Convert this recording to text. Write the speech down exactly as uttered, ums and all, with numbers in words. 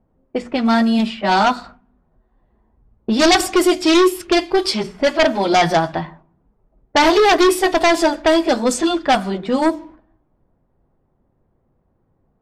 इसके मानी है शाख। ये लफ्ज किसी चीज के कुछ हिस्से पर बोला जाता है। पहली हदीस से पता चलता है कि गुस्ल का वजूब